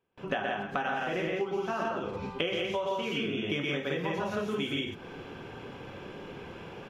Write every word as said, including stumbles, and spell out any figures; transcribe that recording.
para ser expulsados. Es posible que empecemos a sufrir.